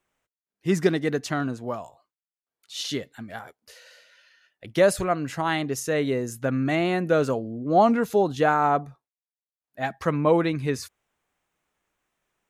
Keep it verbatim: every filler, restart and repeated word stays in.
he's going to get a turn as well. Shit. I mean, I, I guess what I'm trying to say is the man does a wonderful job at promoting his